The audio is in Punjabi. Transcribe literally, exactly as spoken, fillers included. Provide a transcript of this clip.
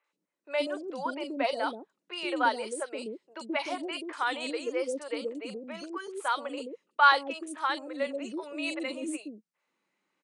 ਮੈਨੂੰ ਦੋ ਦਿਨ ਪਹਿਲਾਂ ਭੀੜ ਵਾਲੇ ਸਮੇਂ ਦੁਪਹਿਰ ਦੇ ਖਾਣੇ ਲਈ ਰੈਸਟੋਰੈਂਟ ਦੇ ਬਿਲਕੁਲ ਸਾਹਮਣੇ ਪਾਰਕਿੰਗ ਸਥਾਨ ਮਿਲਣ ਦੀ ਉਮੀਦ ਨਹੀਂ ਸੀ।